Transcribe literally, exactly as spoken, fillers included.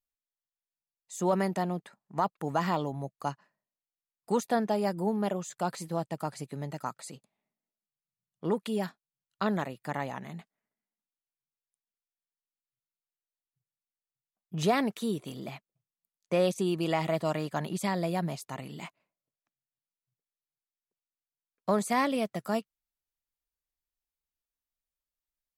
Suomentanut Vappu Vähälummukka. Kustantaja Gummerus kaksituhattakaksikymmentäkaksi. Lukija Anna-Riikka Rajanen. Jan Keithille. Teesiiville retoriikan isälle ja mestarille. On sääli, että kaikki